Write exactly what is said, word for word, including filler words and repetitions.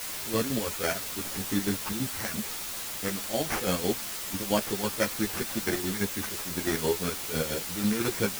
Learning WordPress, which can see this blue tent, and also you can watch the WordPress three sixty video, even if three sixty video, but uh, you'll notice that